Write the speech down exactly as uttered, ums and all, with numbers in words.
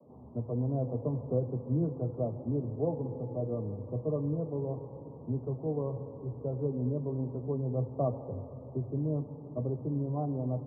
напоминает о том, что этот мир как раз мир Богом сотворенный, в котором не было никакого искажения, не было никакого недостатка. Если мы обратим внимание на